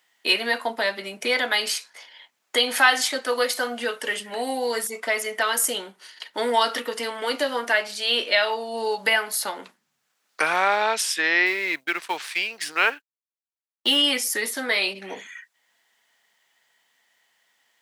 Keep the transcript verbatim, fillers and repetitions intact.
Ele me acompanha a vida inteira, mas tem fases que eu tô gostando de outras músicas. Então, assim, um outro que eu tenho muita vontade de ir é o Benson. Ah, sei. Beautiful Things, né? Isso, isso mesmo.